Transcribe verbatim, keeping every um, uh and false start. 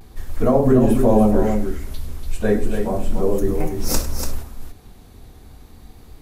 But all bridges fall under state responsibility.